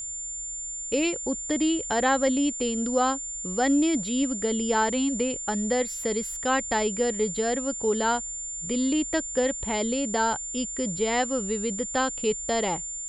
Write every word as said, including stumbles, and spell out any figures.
एह् उत्तरी अरावली तेंदुआ वन्यजीव गलियारें दे अंदर सरिस्का टाइगर रिजर्व कोला दिल्ली तक्कर फैले दा इक जैव विविधता खेतर ऐ।